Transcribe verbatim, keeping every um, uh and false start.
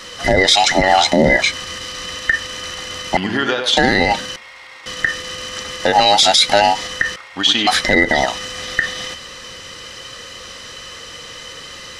When you hear that signal, receive.